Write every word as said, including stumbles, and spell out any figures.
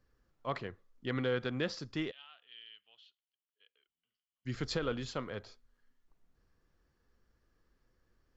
Okay, jamen øh, den næste, det er øh, vores... Øh, vi fortæller ligesom, at...